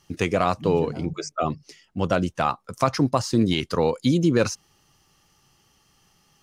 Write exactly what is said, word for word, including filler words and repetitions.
integrato in, in questa modalità. Faccio un passo indietro. I diversi